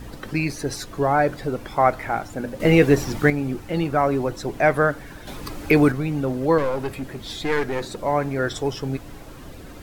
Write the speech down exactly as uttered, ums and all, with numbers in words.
Please subscribe to the podcast. And if any of this is bringing you any value whatsoever, it would mean the world if you could share this on your social media.